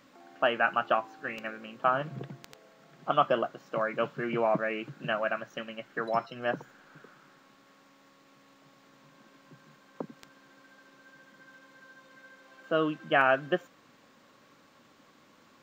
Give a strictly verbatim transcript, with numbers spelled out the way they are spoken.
play that much off-screen in the meantime. I'm not gonna let the story go through, you already know it, I'm assuming, if you're watching this. So, yeah, this